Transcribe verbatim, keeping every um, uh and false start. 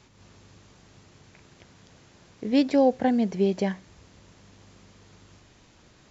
видео про медведя